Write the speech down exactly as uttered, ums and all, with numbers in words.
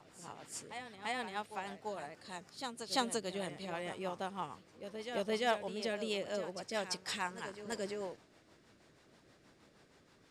好吃。还有你要还有你要翻过来看，像这个像这个就很漂亮，有的哈，有的叫有的叫我们叫烈萼，我叫吉康啊，那个就